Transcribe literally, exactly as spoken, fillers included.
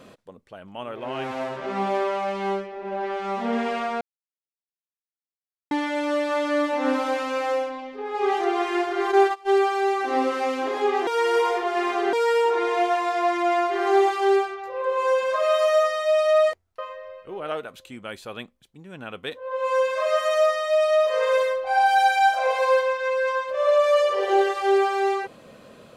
want to play a mono line. Oh, hello, that was Cubase, I think. It's been doing that a bit.